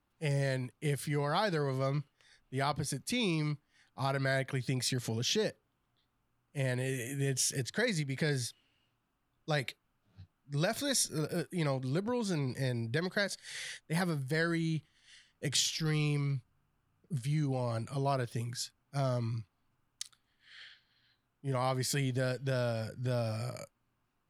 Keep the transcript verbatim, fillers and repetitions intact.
And if you're either of them, the opposite team automatically thinks you're full of shit. And it, it's it's crazy because, like, leftists, uh, you know, liberals and, and Democrats, they have a very extreme view on a lot of things. Um, you know, obviously the the the